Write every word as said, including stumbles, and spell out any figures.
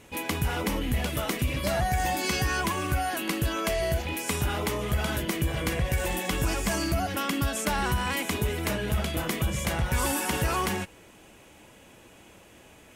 I will never give up. Hey, I will run the race. I will run the race. With the Lord by my side. With the Lord by my side. No, no.